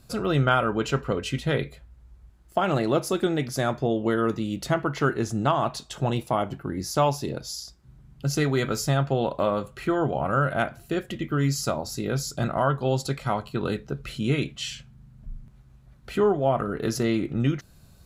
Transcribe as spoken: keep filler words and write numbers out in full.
It doesn't really matter which approach you take. Finally, let's look at an example where the temperature is not twenty-five degrees Celsius. Let's say we have a sample of pure water at fifty degrees Celsius, and our goal is to calculate the pH. Pure water is a neutral